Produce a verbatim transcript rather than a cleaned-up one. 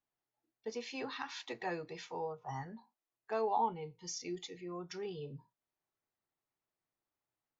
But if you have to go before then, go on in pursuit of your dream.